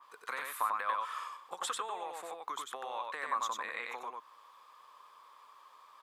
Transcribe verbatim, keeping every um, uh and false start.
träffande och också då fokus på teman som är ekologi.